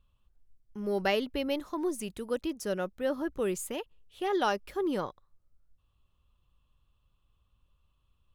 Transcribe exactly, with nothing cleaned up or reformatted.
Mobile পে'মেণ্টসমূহ যিটো গতিত জনপ্ৰিয় হৈ পৰিছে সেয়া লক্ষণীয়।